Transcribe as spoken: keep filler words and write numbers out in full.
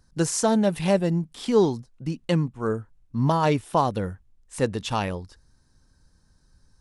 "The Son of Heaven killed the emperor, my father," said the child.